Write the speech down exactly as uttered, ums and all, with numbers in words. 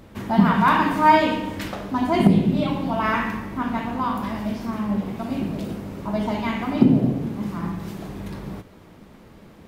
แต่ถามว่ามันใช่มันใช่สิ่งที่องค์โมระทำการทดลองไหมมันไม่ใช่ก็ไม่ถูกเอาไปใช้งานก็ไม่ถูกนะคะ